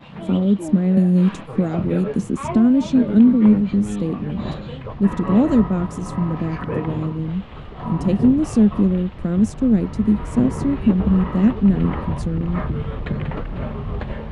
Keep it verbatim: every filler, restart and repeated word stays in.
followed smilingly to corroborate this astonishing, unbelievable statement, lifted all their boxes from the back of the wagon, and taking the circular, promised to write to the Excelsior Company that night concerning the group.